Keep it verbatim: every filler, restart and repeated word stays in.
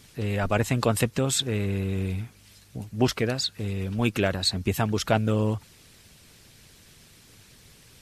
eh, aparecen conceptos, eh, búsquedas eh, muy claras. Empiezan buscando